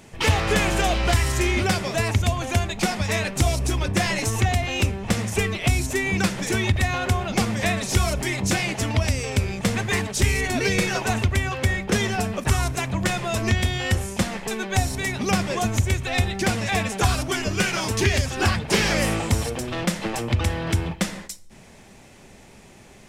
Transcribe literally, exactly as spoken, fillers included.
There's a backseat lover that's always undercover, and I talk to my daddy, say, send your A C till you're down on a muffin, and it's sure to be a changing way. Now been a cheerleader, that's a real big leader, of times I can reminisce. And the best thing I love it was the sister and your cousin, and it started with a little kiss like this.